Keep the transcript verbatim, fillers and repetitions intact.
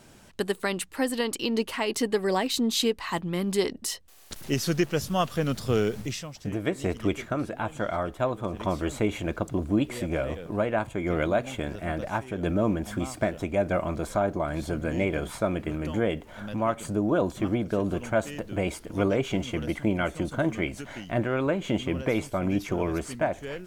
But the French president indicated the relationship had mended. The visit, which comes after our telephone conversation a couple of weeks ago, right after your election, and after the moments we spent together on the sidelines of the NATO summit in Madrid, marks the will to rebuild a trust-based relationship between our two countries, and a relationship based on mutual respect